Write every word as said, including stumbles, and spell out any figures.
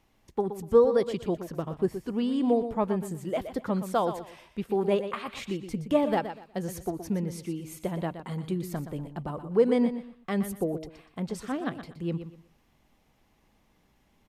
sports bill that she talks about, with three more provinces left to consult before they actually, together as a sports ministry, stand up and do something about women and sport and just highlight the importance